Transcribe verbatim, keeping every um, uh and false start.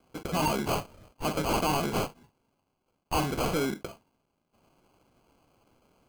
Appetizer, appetizer, appetizer.